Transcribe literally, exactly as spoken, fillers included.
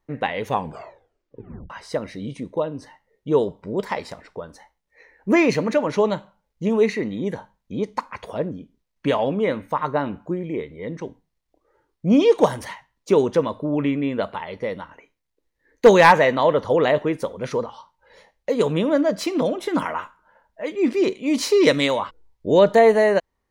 摆放的啊，像是一具棺材，又不太像是棺材。为什么这么说呢？因为是泥的，一大团泥，表面发干，龟裂严重，泥棺材就这么孤零零的摆在那里。豆芽仔挠着头来回走着说道：有铭文的青铜去哪儿了？玉璧玉器也没有啊。我呆呆的